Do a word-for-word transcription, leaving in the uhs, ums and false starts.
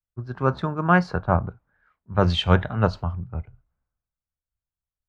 Situation gemeistert habe und was ich heute anders machen würde.